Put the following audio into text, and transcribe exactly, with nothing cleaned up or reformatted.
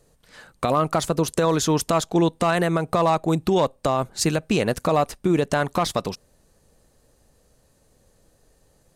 Kalankasvatusteollisuus taas kuluttaa enemmän kalaa kuin tuottaa, sillä pienet kalat pyydetään kasvatus.